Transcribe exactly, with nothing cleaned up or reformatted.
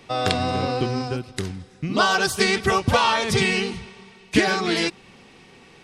Modesty, propriety, can we